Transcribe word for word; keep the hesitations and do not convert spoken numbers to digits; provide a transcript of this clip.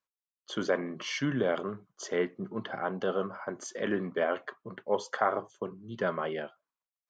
Zu seinen Schülern zählten unter anderem Hans Ellenberg und Oskar von Niedermeyer.